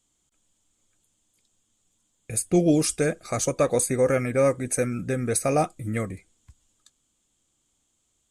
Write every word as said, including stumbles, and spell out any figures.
Ez dugu uste jasotako zigorrean iradokitzen den bezala inori.